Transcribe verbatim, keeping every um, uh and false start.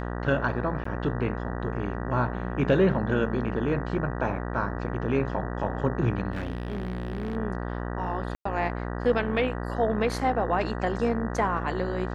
เธออาจจะต้องหาจุดเด่นของตัวเองว่าอิตาเลียนของเธอเป็นอิตาเลียนที่มันแตกต่างจากอิตาเลียนของของคนอื่นยังไงอืมอ๋อคิดออกแล้วคือมันไม่คงไม่ใช่แบบว่าอิตาเลียนจ๋าเลย